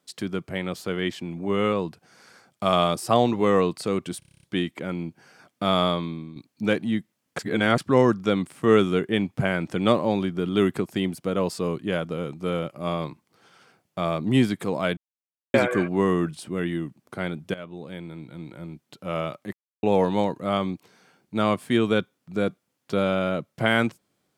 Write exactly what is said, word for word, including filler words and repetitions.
to the pain observation world, uh, sound world, so to speak, and um, that you and I explored them further in Panther, not only the lyrical themes, but also, yeah, the the um, uh, musical ideas, yeah, musical yeah. words, where you kind of dabble in and and and uh, explore more. Um, now I feel that that uh, Panther